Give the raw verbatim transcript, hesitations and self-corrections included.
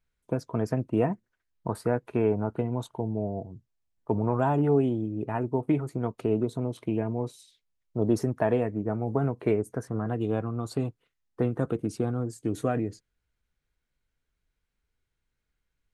Entonces, con esa entidad, o sea que no tenemos como, como un horario y algo fijo, sino que ellos son los que, digamos, nos dicen tareas, digamos, bueno, que esta semana llegaron, no sé, treinta peticiones de usuarios.